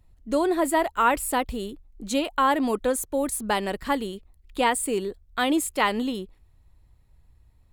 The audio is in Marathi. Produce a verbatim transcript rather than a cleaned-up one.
दोन हजार आठ साठी जे.आर. मोटरस्पोर्ट्स बॅनरखाली कॅसील आणि स्टॅन्ली